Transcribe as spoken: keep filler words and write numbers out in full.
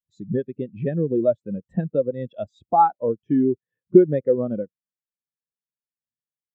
significant, generally less than a tenth of an inch. A spot or two could make a run at a